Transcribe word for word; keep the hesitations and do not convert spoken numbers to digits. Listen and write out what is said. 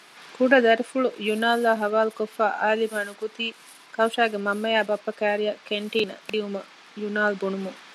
ކުޑަ ދަރިފުޅު ޔުނާލްއާ ހަވާލުކޮށްފައި އާލިމާ ނުކުތީ ކައުޝާގެ މަންމަޔާ ބައްޕަ ކައިރިއަށް ކެންޓީނަށް ދިޔުމަށް ޔުނާލް ބުނުމުން